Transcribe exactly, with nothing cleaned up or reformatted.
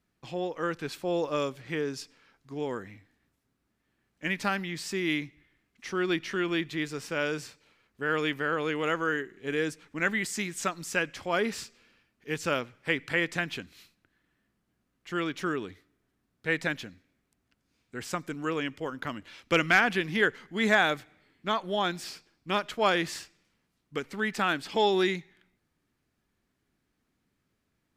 The whole earth is full of his glory. Anytime you see truly, truly, Jesus says, verily, verily, whatever it is, whenever you see something said twice, it's a, hey, pay attention. Truly, truly, pay attention. There's something really important coming. But imagine here, we have not once, not twice, but three times, holy,